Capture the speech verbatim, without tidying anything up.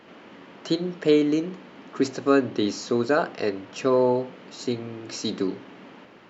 Tin Pei Ling Christopher De Souza and Choor Singh Sidhu